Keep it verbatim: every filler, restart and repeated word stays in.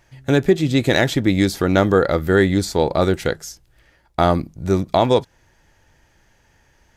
And the P G G can actually be used for a number of very useful other tricks. Um, the envelope